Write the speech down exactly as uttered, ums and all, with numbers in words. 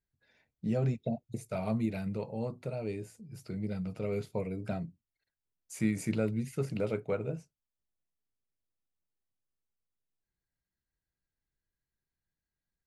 Y ahorita estaba mirando otra vez, estoy mirando otra vez Forrest Gump. Sí, sí la has visto, sí la recuerdas.